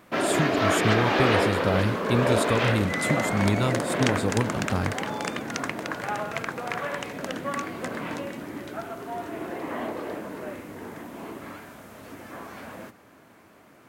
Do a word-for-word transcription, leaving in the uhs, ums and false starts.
Tusind snore bæres hos dig, intet stopper helt, tusind minder snor sig rundt om dig.